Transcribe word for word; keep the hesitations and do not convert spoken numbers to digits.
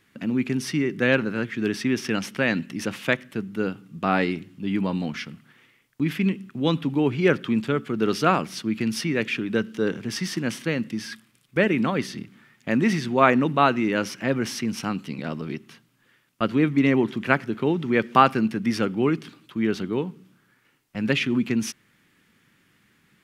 And we can see there that actually the received signal strength is affected uh, by the human motion. If we want to go here to interpret the results, we can see actually that the resisting strength is very noisy. And this is why nobody has ever seen something out of it. But we have been able to crack the code. We have patented this algorithm two years ago. And actually we can see